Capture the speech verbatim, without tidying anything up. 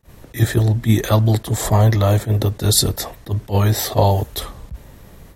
If he'll be able to find life in the desert, the boy thought.